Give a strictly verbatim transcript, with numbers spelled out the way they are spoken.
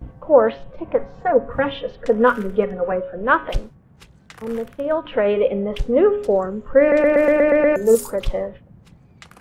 Of course, tickets so precious could not be given away for nothing, and the field trade in this new form proved lucrative.